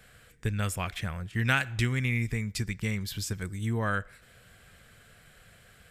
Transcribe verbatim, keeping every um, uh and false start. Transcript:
the Nuzlocke challenge. You're not doing anything to the game specifically. You are